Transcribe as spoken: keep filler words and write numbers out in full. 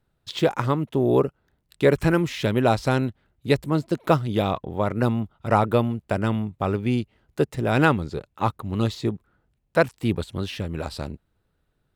چھےٚ اَہم طور کیرتھنم شٲمِل آسان، یَتھ منٛز نہٕ کانٛہہ یا ورنم، راگم، تنم، پلوی تہٕ تھِلانہ منٛز اکھ مُنٲسِب ترتیٖبس منٛز شٲمِل آسان۔